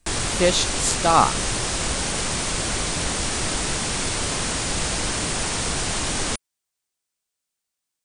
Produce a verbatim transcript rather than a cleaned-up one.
Fish stock.